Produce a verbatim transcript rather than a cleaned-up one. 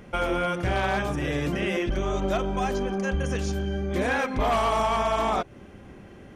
ከሴቴቱ ገባች ምትቀድስሽ ገባ